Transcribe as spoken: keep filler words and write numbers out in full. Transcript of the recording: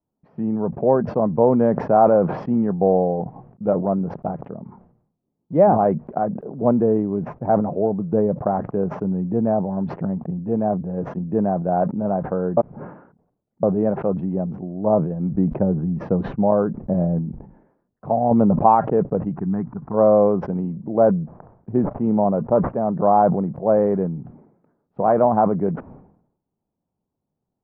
seen reports on Bo Nix out of Senior Bowl that run the spectrum. Yeah. Like, I, one day he was having a horrible day of practice, and he didn't have arm strength, and he didn't have this, and he didn't have that. And then I've heard, oh, the N F L G Ms love him because he's so smart and calm in the pocket, but he can make the throws, and he led his team on a touchdown drive when he played. And so I don't have a good